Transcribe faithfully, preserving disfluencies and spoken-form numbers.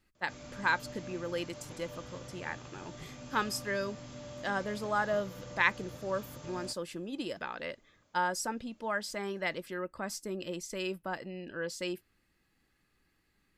that perhaps could be related to difficulty, I don't know, comes through. Uh, there's a lot of back and forth on social media about it. Uh, some people are saying that if you're requesting a save button or a save